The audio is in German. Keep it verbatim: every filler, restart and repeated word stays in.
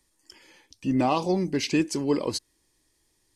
Die Nahrung besteht sowohl aus